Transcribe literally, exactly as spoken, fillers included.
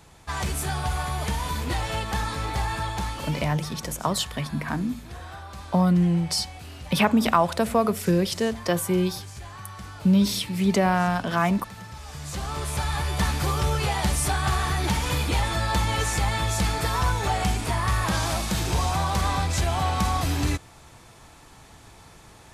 Und ehrlich ich das aussprechen kann. Und ich habe mich auch davor gefürchtet, dass ich nicht wieder rein